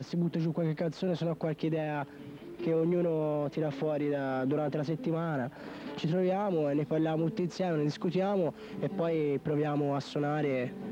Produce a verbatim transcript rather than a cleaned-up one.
Si butta giù qualche canzone, se no qualche idea che ognuno tira fuori da, durante la settimana. Ci troviamo e ne parliamo tutti insieme, ne discutiamo e poi proviamo a suonare